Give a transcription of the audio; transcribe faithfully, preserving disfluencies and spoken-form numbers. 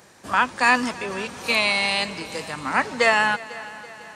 Makan, happy weekend di Jajah Madang.